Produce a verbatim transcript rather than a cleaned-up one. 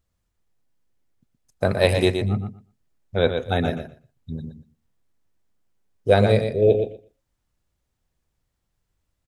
Sen ehliyetin, evet, aynen. Yani e,